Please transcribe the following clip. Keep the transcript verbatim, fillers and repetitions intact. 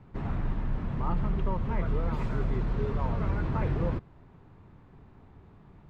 马上就到泰和让司机知道了泰和。